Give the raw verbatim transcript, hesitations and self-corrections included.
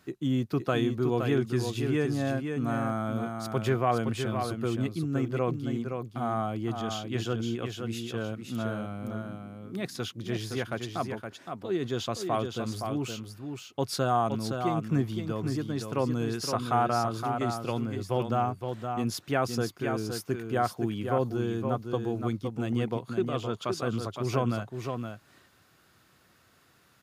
I tutaj I było tutaj wielkie było zdziwienie, zdziwienie na, spodziewałem, spodziewałem się zupełnie się innej drogi, innej drogi, a jedziesz, a jeżeli, jedziesz, oczywiście, jeżeli oczywiście e, nie chcesz gdzieś nie chcesz zjechać, gdzieś na, bok, zjechać na bok, to jedziesz asfaltem, jedziesz asfaltem wzdłuż, wzdłuż oceanu, oceanu, piękny widok, piękny z jednej widok, strony, z jednej strony Sahara, z drugiej strony, z drugiej strony woda, woda, więc piasek, więc piasek styk piachu styk i wody, i wody, nad tobą błękitne niebo, chyba że czasem zakurzone, zakurzone